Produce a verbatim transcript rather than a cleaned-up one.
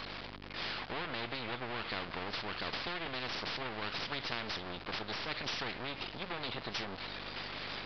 Or maybe you have a workout goal to work out thirty minutes before work three times a week, but for the second straight week, you've only hit the gym